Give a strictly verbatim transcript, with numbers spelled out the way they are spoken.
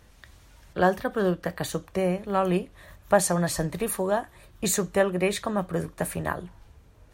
L'altre producte que s'obté, l'oli, passa a una centrífuga i s'obté el greix com a producte final.